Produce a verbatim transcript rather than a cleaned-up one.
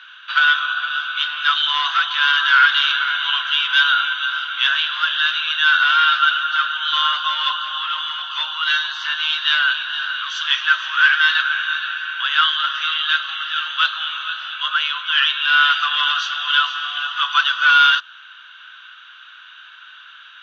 إن الله كان عليكم رقيبا يا أيها الذين آمنوا اتقوا الله وقولوا قولا سديدا يصلح لكم أعمالكم ويغفر لكم ذنوبكم ومن يطع الله ورسوله فقد فاز